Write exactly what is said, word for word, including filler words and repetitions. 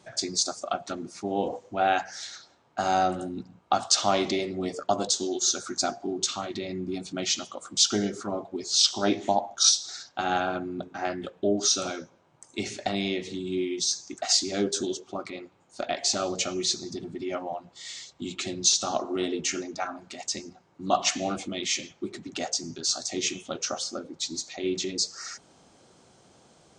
the stuff that I've done before, where um, I've tied in with other tools. So for example, tied in the information I've got from Screaming Frog with Scrapebox, um, and also if any of you use the S E O tools plugin for Excel, which I recently did a video on, you can start really drilling down and getting much more information. We could be getting the citation flow, trust flow to these pages.